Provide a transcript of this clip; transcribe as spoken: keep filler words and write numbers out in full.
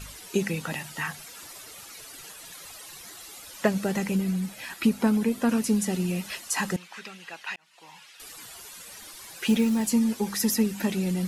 이글거렸다. 땅바닥에는 빗방울이 떨어진 자리에 작은 구덩이가 파였고 비를 맞은 옥수수 이파리에는